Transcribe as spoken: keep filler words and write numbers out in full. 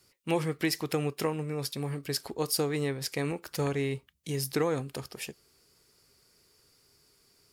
môžeme prísť ku tomu trónu milosti, môžeme prísť ku Otcovi nebeskému, ktorý je zdrojom tohto všetkého.